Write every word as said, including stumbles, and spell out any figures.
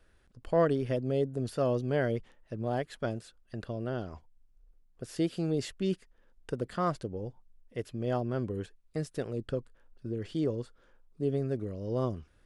The party had made themselves merry at my expense until now. But seeking me speak to the constable, its male members instantly took to their heels, leaving the girl alone.